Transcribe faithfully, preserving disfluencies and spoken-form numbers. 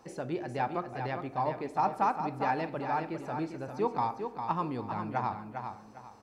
सभी अध्यापक अध्यापिकाओं के साथ साथ विद्यालय परिवार के सभी सदस्यों का अहम योगदान रहा।